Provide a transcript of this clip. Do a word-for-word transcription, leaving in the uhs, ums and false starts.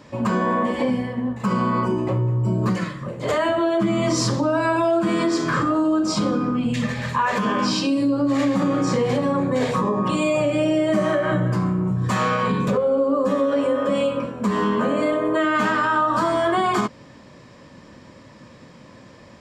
Whenever this world is cruel to me, I got you to help me forgive. Oh, you're making me win now, honey.